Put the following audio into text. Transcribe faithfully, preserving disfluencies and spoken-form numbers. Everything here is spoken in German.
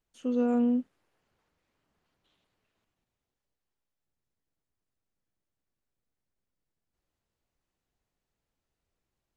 zu sagen.